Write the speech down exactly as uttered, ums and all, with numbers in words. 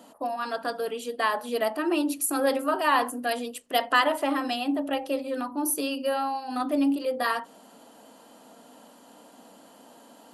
com anotadores de dados diretamente, que são os advogados. Então, a gente prepara a ferramenta para que eles não consigam, não tenham que lidar